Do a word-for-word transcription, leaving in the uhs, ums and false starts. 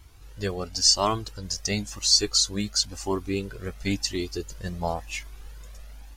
They were disarmed and detained for six weeks before being repatriated in March.